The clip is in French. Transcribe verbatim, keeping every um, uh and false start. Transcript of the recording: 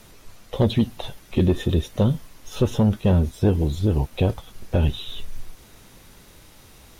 trente-huit quai des Célestins, soixante-quinze, zéro zéro quatre, Paris